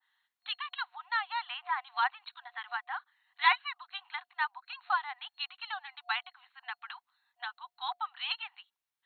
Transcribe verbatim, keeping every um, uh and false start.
టికెట్లు ఉన్నాయా లేదా అని వాదించుకున్న తర్వాత రైల్వే బుకింగ్ క్లర్క్ నా బుకింగ్ ఫారాన్ని కిటికీలో నుండి బయటకు విసిరినప్పుడు నాకు కోపం రేగింది.